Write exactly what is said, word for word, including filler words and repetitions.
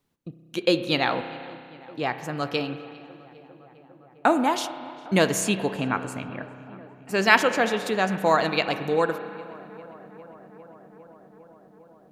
You know, yeah, because I'm looking. Oh, Nash. No, the sequel came out the same year. So it's National Treasures two thousand four, and then we get like Lord of